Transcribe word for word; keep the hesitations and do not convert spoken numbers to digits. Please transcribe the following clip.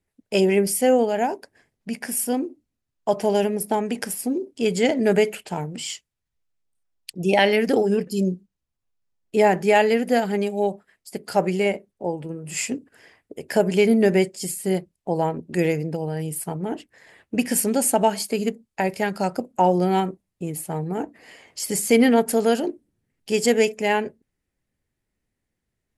Evrimsel olarak bir kısım atalarımızdan bir kısım gece nöbet tutarmış. Diğerleri de uyur din ya diğerleri de hani o işte kabile olduğunu düşün. E, Kabilenin nöbetçisi olan görevinde olan insanlar. Bir kısım da sabah işte gidip erken kalkıp avlanan insanlar. İşte senin ataların gece bekleyen